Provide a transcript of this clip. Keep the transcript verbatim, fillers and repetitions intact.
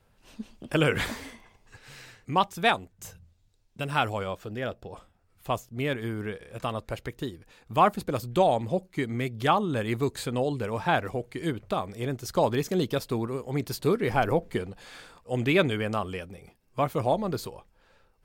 Eller hur? Mats Wendt, den här har jag funderat på. Fast mer ur ett annat perspektiv. Varför spelas damhockey med galler i vuxen ålder och herrhockey utan? Är det inte skaderisken lika stor, om inte större, i herrhockeyn? Om det nu är en anledning. Varför har man det så?